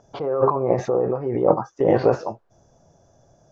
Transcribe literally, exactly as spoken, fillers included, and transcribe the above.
Quedo con eso de los idiomas, tienes razón.